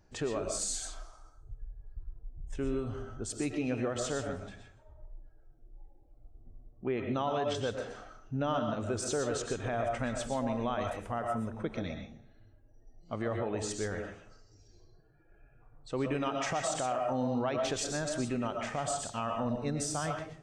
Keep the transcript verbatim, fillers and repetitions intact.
to us through the speaking of your servant. We acknowledge that none of this service could have transforming life apart from the quickening of your Holy Spirit. So we do not trust our own righteousness. We do not trust our own insight.